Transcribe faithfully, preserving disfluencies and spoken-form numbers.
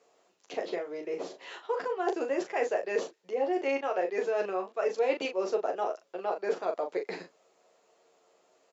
catch and release. How come ah today's card is like this? The other day not like this one, no. But it's very deep also, but not not this kind of topic.